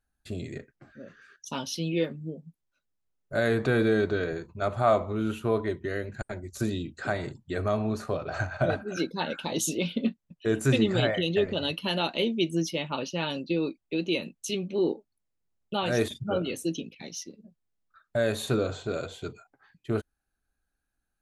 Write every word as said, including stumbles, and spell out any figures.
心一点。对，赏心悦目。哎，对对对，哪怕不是说给别人看，给自己看也也蛮不错的。对自己看也开心。给自就你己看也每天就可能看到，哎，比之前好像就有点进步，那哎，是那也的，是挺开心的。哎，是的，是的，是的。